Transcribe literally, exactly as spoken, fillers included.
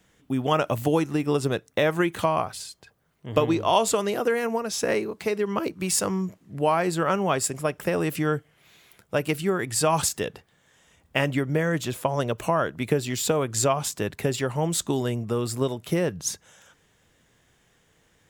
We want to avoid legalism at every cost. Mm-hmm. But we also, on the other hand, want to say, okay, there might be some wise or unwise things. Like, Thalia, if you're, like if you're exhausted and your marriage is falling apart because you're so exhausted because you're homeschooling those little kids,